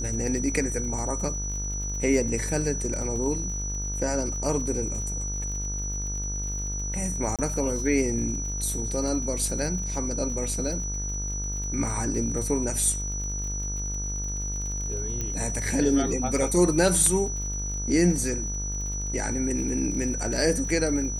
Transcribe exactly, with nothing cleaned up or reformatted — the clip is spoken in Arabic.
لأن دي كانت المعركة هي اللي خلت الأناضول فعلا أرض للأتراك. كانت معركة ما بين سلطان البرسلان محمد البرسلان مع الإمبراطور نفسه. جميل. يعني تخيل إن الإمبراطور نفسه ينزل يعني من من من قلعته كده من